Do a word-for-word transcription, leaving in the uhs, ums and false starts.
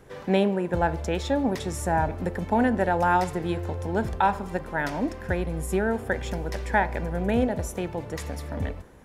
namely the levitation, which is um, the component that allows the vehicle to lift off of the ground, creating zero friction with the track and remain at a stable distance from it.